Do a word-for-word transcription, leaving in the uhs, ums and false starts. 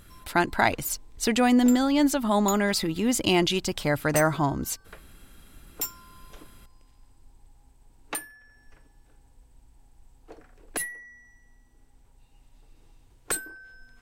upfront price. So join the millions of homeowners who use Angie to care for their homes.